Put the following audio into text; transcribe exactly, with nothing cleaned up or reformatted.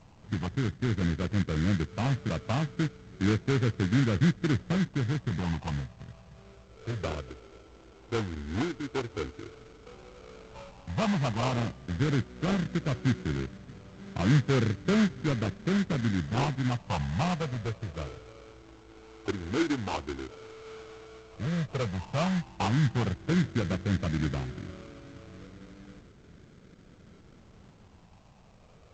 Se você esteja nos acompanhando passo a passo e esteja seguindo as instruções que recebeu no começo. Cuidado. São muito importantes. Vamos agora ver o quarto capítulo. A importância da contabilidade na tomada de decisão. Primeiro módulo. Introdução à importância da contabilidade.